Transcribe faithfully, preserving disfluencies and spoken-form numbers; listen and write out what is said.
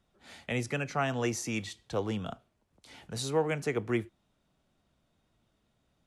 and he's going to try and lay siege to Lima. This is where we're going to take a brief